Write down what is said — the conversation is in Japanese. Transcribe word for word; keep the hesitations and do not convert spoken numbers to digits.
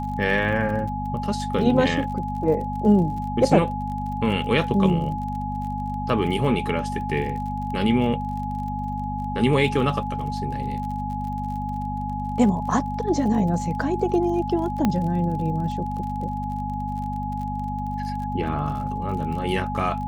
へえ、まあ、確かにね。言いましょくって、うん。うちの、うん、親とかも、うん、多分日本に暮らしてて、何も、何も影響なかったかもしれないね。でもあったんじゃないの？世界的に影響あったんじゃないの？リーマンショックって。いやー、どうなんだろうな、田舎、